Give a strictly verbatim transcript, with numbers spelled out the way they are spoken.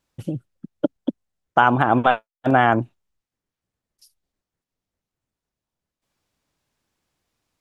ตามหามานาน